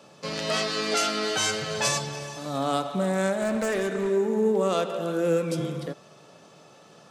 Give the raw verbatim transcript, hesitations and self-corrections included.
หากแม้ได้รู้ว่าเธอมีใจ